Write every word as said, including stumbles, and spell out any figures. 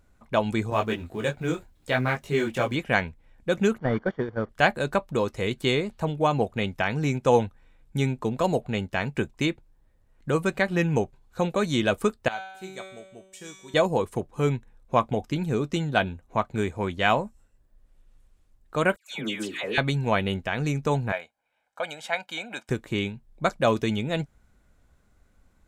động vì hòa bình của đất nước. Cha Matthew cho biết rằng đất nước này có sự hợp tác ở cấp độ thể chế thông qua một nền tảng liên tôn, nhưng cũng có một nền tảng trực tiếp. Đối với các linh mục, không có gì là phức tạp khi gặp một mục sư của giáo hội Phục Hưng hoặc một tín hữu Tin Lành hoặc người Hồi giáo. Có rất nhiều điều xảy ra bên ngoài nền tảng liên tôn này. Có những sáng kiến được thực hiện bắt đầu từ những anh